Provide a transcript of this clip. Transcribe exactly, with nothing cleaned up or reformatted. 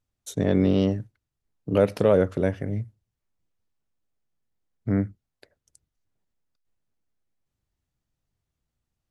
بس يعني غيرت رأيك في الآخر يعني. مم.